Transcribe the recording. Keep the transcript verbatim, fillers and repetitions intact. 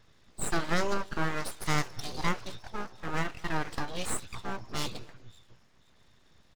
Sueño con estratigráfico, primer jeroglífico medio.